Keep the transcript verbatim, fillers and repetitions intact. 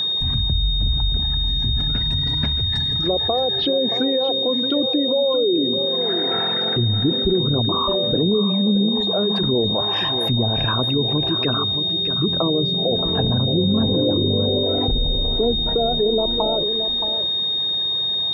La pace sia con tutti voi. In dit programma brengen we jullie nieuws uit Rome via Radio Vaticaan. Dit alles op Radio Maria. Questa è la pace.